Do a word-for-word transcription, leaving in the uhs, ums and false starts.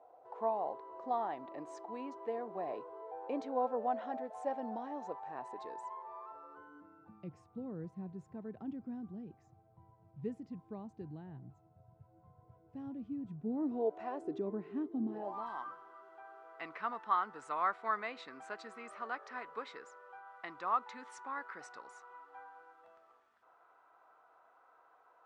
crawled, climbed, and squeezed their way into over one hundred seven miles of passages. Explorers have discovered underground lakes, visited frosted lands, found a huge borehole passage over half a mile long, and come upon bizarre formations such as these helictite bushes and dog-tooth spar crystals.